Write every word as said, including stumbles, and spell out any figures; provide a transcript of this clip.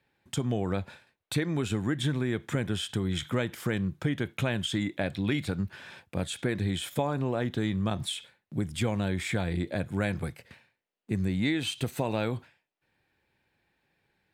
Temora. Tim was originally apprenticed to his great friend Peter Clancy at Leeton, but spent his final eighteen months with John O'Shea at Randwick. In the years to follow,